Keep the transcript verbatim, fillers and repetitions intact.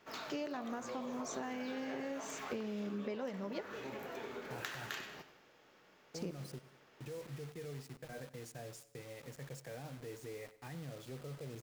Que la más famosa es eh, Velo de novia. Ajá. Uy, sí. No sé. Yo, yo quiero visitar esa, este, esa cascada desde años. Yo creo que desde